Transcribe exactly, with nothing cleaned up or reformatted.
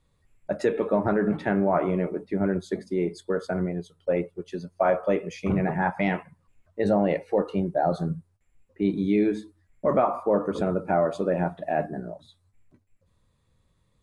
a typical one hundred ten watt unit with two hundred sixty-eight square centimeters of plate, which is a five plate machine and a half amp, is only at fourteen thousand P E Us, or about four percent of the power, so they have to add minerals.